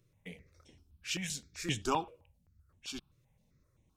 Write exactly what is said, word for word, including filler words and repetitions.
She's she's dope. She's